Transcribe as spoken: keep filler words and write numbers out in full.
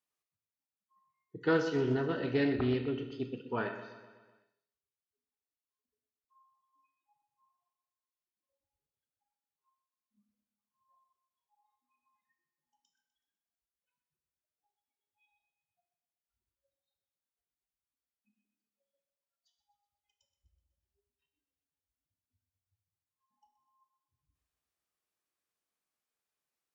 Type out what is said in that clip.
Because you'll never again be able to keep it quiet.